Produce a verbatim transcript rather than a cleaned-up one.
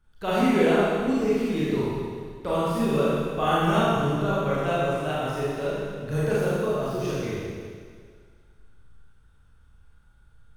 काही वेळा पू देखील येतो. टॉन्सिलवर पांढरा भुरका पडदा बसला असेल तर घटसर्प असू शकेल.